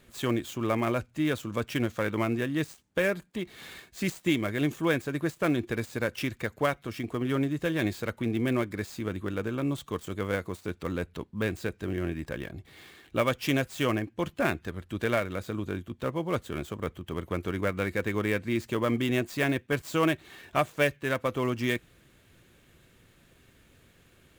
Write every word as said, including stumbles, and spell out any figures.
sulla malattia, sul vaccino e fare domande agli esperti. Si stima che l'influenza di quest'anno interesserà circa quattro cinque milioni di italiani e sarà quindi meno aggressiva di quella dell'anno scorso, che aveva costretto a letto ben sette milioni di italiani. La vaccinazione è importante per tutelare la salute di tutta la popolazione, soprattutto per quanto riguarda le categorie a rischio, bambini, anziani e persone affette da patologie